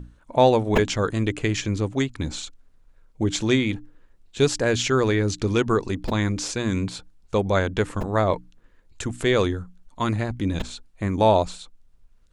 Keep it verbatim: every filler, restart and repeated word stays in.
all of which are indications of weakness, which lead, just as surely as deliberately planned sins, though by a different route, to failure, unhappiness, and loss.